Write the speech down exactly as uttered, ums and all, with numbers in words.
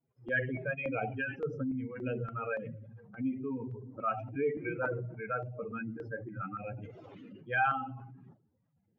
या ठिकाणी राज्याचा संघ निवडला जाणार आहे आणि तो राष्ट्रीय क्रीडा क्रीडा स्पर्धांच्यासाठी जाणार आहे. या